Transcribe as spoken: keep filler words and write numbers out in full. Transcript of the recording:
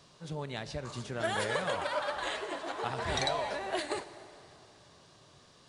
소원이 아시아로 진출하는 거예요? 아, 그래요?